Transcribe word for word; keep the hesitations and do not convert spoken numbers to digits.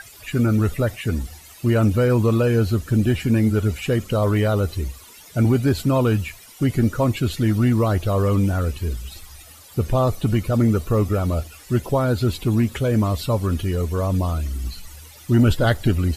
and reflection, we unveil the layers of conditioning that have shaped our reality, and with this knowledge, we can consciously rewrite our own narratives. The path to becoming the programmer requires us to reclaim our sovereignty over our minds. We must actively